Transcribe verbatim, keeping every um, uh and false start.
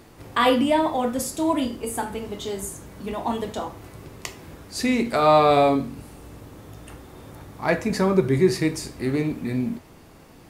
idea or the story is something which is, you know, on the top? See, uh, I think some of the biggest hits, even in